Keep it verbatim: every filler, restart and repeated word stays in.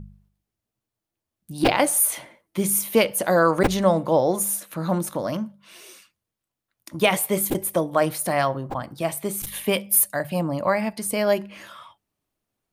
Yes, this fits our original goals for homeschooling. Yes, this fits the lifestyle we want. Yes, this fits our family. Or I have to say, like,